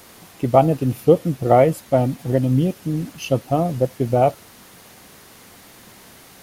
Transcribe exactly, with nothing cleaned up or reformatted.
Gewann er den vierten Preis beim renommierten Chopin-Wettbewerb.